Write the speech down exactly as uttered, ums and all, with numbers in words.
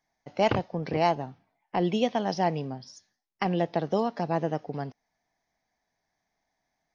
La terra conreada, el dia de les ànimes, en la tardor acabada de començar.